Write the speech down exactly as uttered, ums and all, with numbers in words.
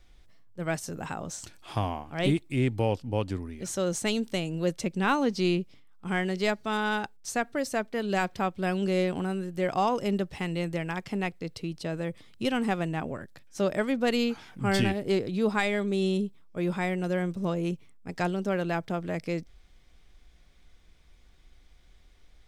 the rest of the house. हाँ, right? ये बहुत बहुत जरूरी है. So the same thing with technology. हरना जे ਆਪਾਂ separate separate laptop लाऊंगे, they're all independent. They're not connected to each other. You don't have a network. So everybody, हरना, you hire me or you hire another employee. मैं कल नूं तुहाडा laptop लेके